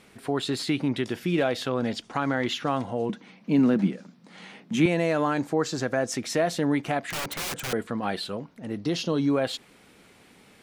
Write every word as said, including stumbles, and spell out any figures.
Forces seeking to defeat ISIL in its primary stronghold in Libya. G N A-aligned forces have had success in recapturing territory from ISIL, and additional U S